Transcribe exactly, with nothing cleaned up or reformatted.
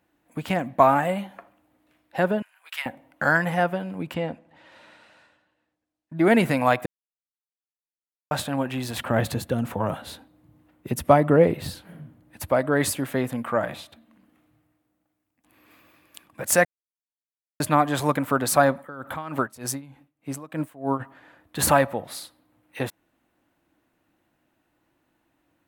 We can't buy heaven. We can't earn heaven. We can't do anything like that. Trust in what Jesus Christ has done for us. It's by grace. It's by grace through faith in Christ. But second, he's not just looking for disciples or converts, is he? He's looking for disciples.